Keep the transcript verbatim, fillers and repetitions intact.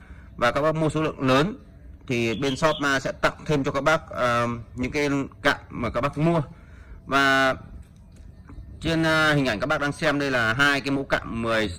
Và các bác mua số lượng lớn thì bên shop Ma sẽ tặng thêm cho các bác uh, những cái cạn mà các bác mua. Và trên uh, hình ảnh các bác đang xem đây là hai cái mẫu cạm mười